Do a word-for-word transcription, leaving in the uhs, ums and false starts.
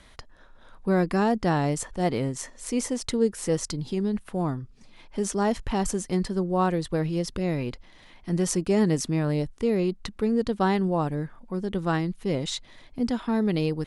Where a god dies, that is, ceases to exist in human form, his life passes into the waters where he is buried, and this again is merely a theory to bring the divine water, or the divine fish, into harmony with